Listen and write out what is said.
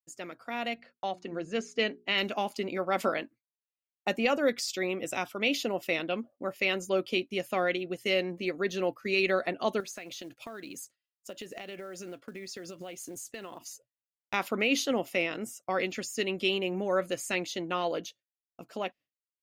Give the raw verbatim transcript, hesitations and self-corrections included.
democratic, often resistant, and often irreverent. At the other extreme is affirmational fandom, where fans locate the authority within the original creator and other sanctioned parties, such as editors and the producers of licensed spin-offs. Affirmational fans are interested in gaining more of the sanctioned knowledge of collect